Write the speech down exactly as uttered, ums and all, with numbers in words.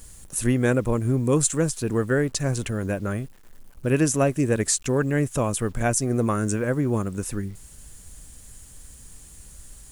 The three men upon whom most rested were very taciturn that night, but it is likely that extraordinary thoughts were passing in the minds of every one of the three.